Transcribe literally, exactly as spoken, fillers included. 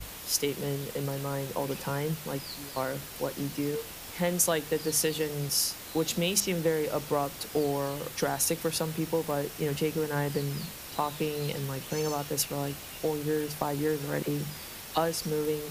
statement in my mind all the time, like you are what you do. Hence, like the decisions, which may seem very abrupt or drastic for some people, but you know, Jacob and I have been talking and like praying about this for like four years, five years already. Us moving